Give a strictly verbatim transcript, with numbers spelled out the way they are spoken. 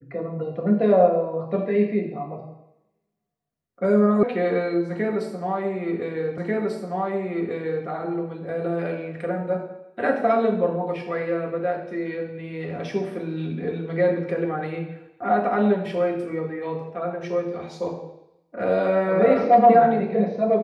الكلام ده. طب انت اخترت ايه فيلد عامة؟ أيوة، أنا عندك آه، الذكاء الاصطناعي آه، الذكاء الاصطناعي آه، تعلم الآلة الكلام ده. بدأت أتعلم برمجة شوية، بدأت إني أشوف ال- المجال بيتكلم عن إيه. أتعلم شوية رياضيات، أتعلم شوية إحصاء. طب ايه آه السبب يعني يعني كان السبب